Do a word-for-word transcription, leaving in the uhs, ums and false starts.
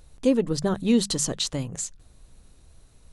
David was not used to such things.